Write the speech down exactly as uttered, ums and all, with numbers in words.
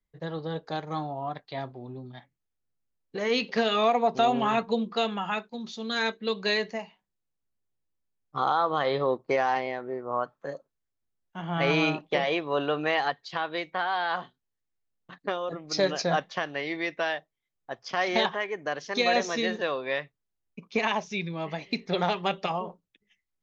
इधर उधर कर रहा हूँ, और क्या बोलूं मैं। लाइक और बताओ, हम्म। महाकुंभ का, महाकुंभ सुना है आप लोग गए थे? हाँ भाई, होके आए हैं अभी बहुत। हाँ भाई हाँ, तो क्या ही बोलूं मैं, अच्छा भी था और अच्छा न- अच्छा। अच्छा नहीं भी था। अच्छा ये क्या था कि दर्शन क्या बड़े मजे सीन, से हो गए। क्या सीन हुआ भाई, थोड़ा बताओ।